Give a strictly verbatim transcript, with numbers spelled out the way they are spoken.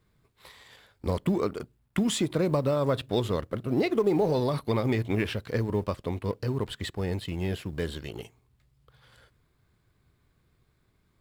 No tu, tu si treba dávať pozor, pretože niekto mi mohol ľahko namietnúť, že však Európa v tomto, európski spojenci nie sú bez viny.